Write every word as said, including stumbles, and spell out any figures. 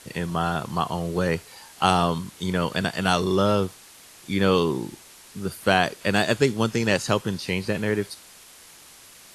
in my, my own way. Um, you know, and, and I love, you know, the fact, and I, I think one thing that's helping change that narrative